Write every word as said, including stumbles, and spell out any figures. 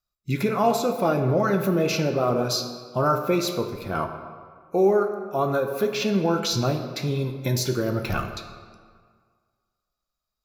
You can also find more information about us on our Facebook account or on the Fiction Works nineteen Instagram account.